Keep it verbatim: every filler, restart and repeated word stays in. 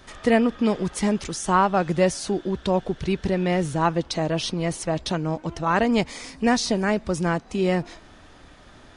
Trenutno u centru Sava, gde su u toku pripreme za večerašnje svečano otvaranje naše najpoznatije